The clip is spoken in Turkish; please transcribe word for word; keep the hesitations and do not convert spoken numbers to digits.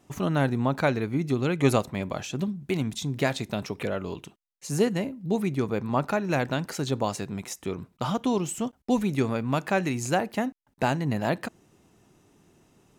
Tasavvufun önerdiği makalelere ve videolara göz atmaya başladım. Benim için gerçekten çok yararlı oldu. Size de bu video ve makalelerden kısaca bahsetmek istiyorum. Daha doğrusu bu video ve makaleleri izlerken bende neler